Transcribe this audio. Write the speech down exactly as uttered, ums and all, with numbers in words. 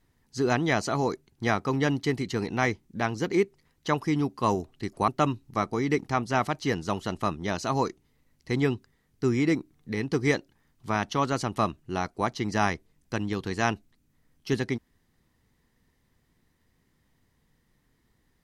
Dự án nhà xã hội, nhà công nhân trên thị trường hiện nay đang rất ít, trong khi nhu cầu thì quan tâm và có ý định tham gia phát triển dòng sản phẩm nhà xã hội. Thế nhưng, từ ý định đến thực hiện và cho ra sản phẩm là quá trình dài, cần nhiều thời gian. Chuyên gia kinh